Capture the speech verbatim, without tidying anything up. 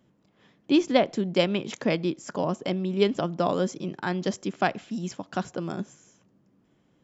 this led to damaged credit scores and millions of dollars in unjustified fees for customers